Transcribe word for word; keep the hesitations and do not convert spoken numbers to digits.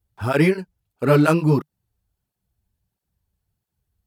हरिण र लङ्गुर